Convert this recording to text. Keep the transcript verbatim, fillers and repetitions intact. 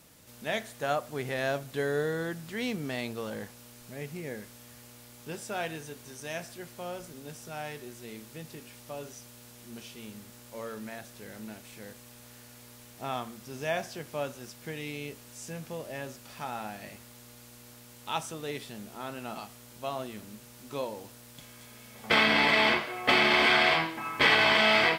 Next up we have der Dream Mangler right here. This side is a Disaster Fuzz and this side is a Vintage Fuzz machine or master, I'm not sure. Um, Disaster Fuzz is pretty simple as pie. Oscillation, on and off. Volume, go.